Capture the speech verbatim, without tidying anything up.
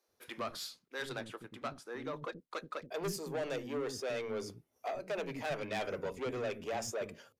fifty bucks. There's an extra fifty bucks. There you go. Click, click, click. And this was one that you were saying was uh, going to be kind of inevitable. If you had to like guess, like